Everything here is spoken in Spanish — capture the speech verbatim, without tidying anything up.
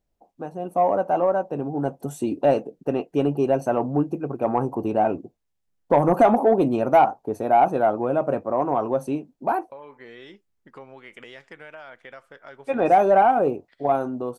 me hacen el favor a tal hora, tenemos un acto cívico, tienen que ir al salón múltiple porque vamos a discutir algo. Todos nos quedamos como que mierda, ¿qué será? ¿Será algo de la prepron o algo así? Bueno, Ok. Y como que creías que no era, que era fe- algo que no era físico. grave. Cuando